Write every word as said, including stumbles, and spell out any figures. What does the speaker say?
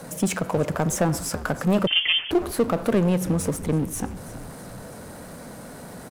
достичь какого-то консенсуса, как некую конструкцию, к которой имеет смысл стремиться.